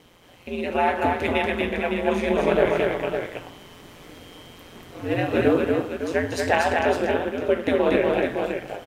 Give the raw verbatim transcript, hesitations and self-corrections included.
ഈ റാക്ക് പിന്നെ പിന്നെ മോഷൻ പോലെ വെക്കണം. ഒരു ഒരു സ്റ്റാൻഡ് പെട്ടി പോലെ പോലെ